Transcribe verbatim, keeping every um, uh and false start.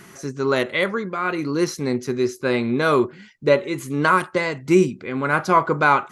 is to let everybody listening to this thing know that it's not that deep. And when I talk about